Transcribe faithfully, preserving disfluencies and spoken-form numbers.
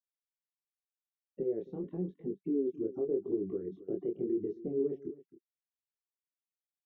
They are sometimes confused with other bluebirds, but they can be distinguished